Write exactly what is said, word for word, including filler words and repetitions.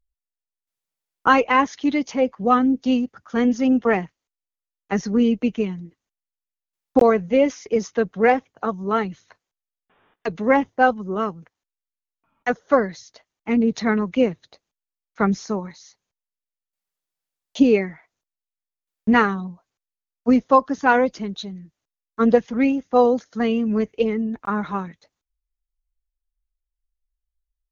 I ask you to take one deep cleansing breath as we begin. For this is the breath of life, the breath of love, the first and eternal gift from Source. Here, now, we focus our attention on the threefold flame within our heart.